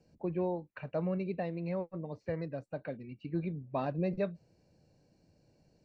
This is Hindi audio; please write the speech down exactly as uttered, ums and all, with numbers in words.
को जो खत्म होने की टाइमिंग है वो नौ से हमें दस तक कर देनी चाहिए, क्योंकि बाद में जब